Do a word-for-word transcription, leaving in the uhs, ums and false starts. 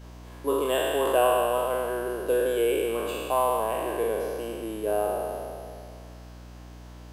Looking at one thousand one hundred thirty-eight, which on that you're going to see the uh,